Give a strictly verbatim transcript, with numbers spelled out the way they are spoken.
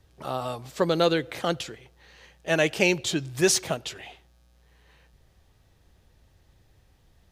uh, from another country, and I came to this country.